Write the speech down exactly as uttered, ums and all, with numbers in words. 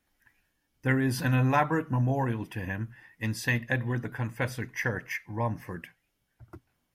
There is an elaborate memorial to him in Saint Edward the Confessor Church, Romford.